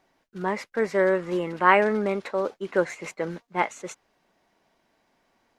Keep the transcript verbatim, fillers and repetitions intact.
Must preserve the environmental ecosystem that sustains